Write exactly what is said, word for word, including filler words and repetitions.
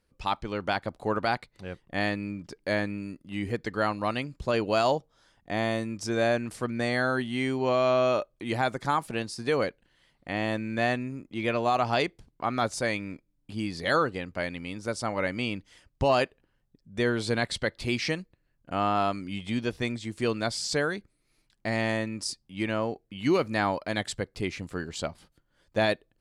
popular backup quarterback, yep. and and you hit the ground running, play well, and then from there you uh, you have the confidence to do it, and then you get a lot of hype. I'm not saying he's arrogant by any means. That's not what I mean. But there's an expectation. Um, you do the things you feel necessary, and you know you have now an expectation for yourself that